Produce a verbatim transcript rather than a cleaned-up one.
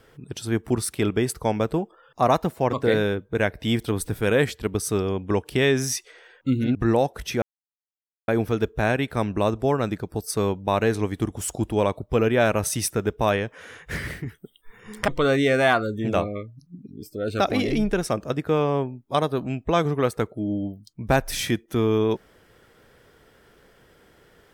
deci o să fie pur skill-based combat-ul. Arată foarte okay. reactiv, trebuie să te ferești, trebuie să blochezi, mm-hmm. bloc, ci ai un fel de parry ca în Bloodborne, adică poți să barezi lovituri cu scutul ăla, cu pălăria aia rasistă de paie. Ca pălărie reală din da. istoria Japoniei. Da, e interesant, adică arată, îmi plac jocurile astea cu batshit uh,